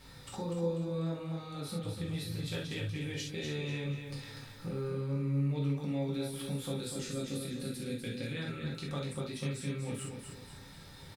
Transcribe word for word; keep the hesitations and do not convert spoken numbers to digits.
Sunt optimist în ceea ce privește modul cum, au des, cum s-au desfășurat ostilitățile pe teren. Echipa de politicieni sunt mulți.